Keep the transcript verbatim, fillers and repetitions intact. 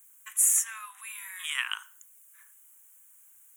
It's so weird. Yeah.